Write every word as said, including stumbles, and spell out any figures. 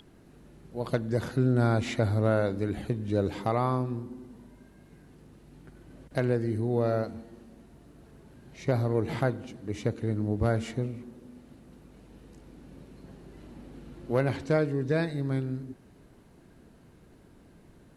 وقد دخلنا شهر ذي الحجة الحرام الذي هو شهر الحج بشكل مباشر، ونحتاج دائما